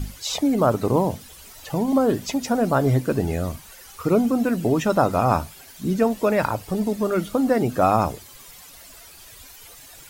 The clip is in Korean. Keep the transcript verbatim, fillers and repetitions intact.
침이 마르도록 정말 칭찬을 많이 했거든요. 그런 분들 모셔다가 이 정권의 아픈 부분을 손대니까